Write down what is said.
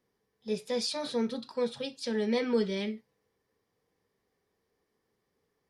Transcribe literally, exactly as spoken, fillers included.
Les stations sont toutes construites sur le même modèle.